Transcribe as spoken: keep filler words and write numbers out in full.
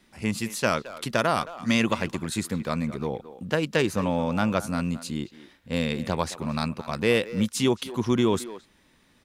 返出者来たらメールが入ってくるシステムってあんねんけど、だいたいその何月何日、えー、板橋区のなんとかで道を聞くふりをし